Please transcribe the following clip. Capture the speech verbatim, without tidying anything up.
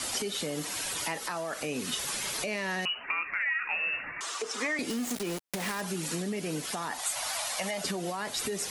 competition at our age. And it's very easy to have these limiting thoughts and then to watch this